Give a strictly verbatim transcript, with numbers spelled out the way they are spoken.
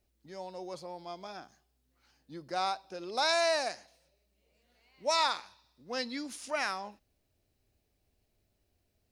You don't know what's on my mind. You got to laugh. Why? When you frown,